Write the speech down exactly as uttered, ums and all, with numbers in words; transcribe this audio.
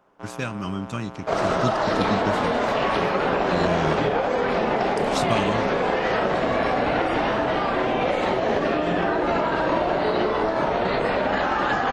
le faire, mais en même temps, il y a quelque chose d'autre qui t'évite de faire. Euh, je sais pas, hein.